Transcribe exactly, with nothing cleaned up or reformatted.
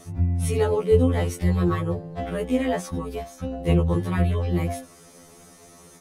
Si la mordedura está en la mano, retire las joyas, de lo contrario la extensión